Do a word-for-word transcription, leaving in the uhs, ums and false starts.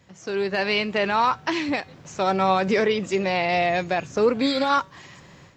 Assolutamente no, sono di origine verso Urbino,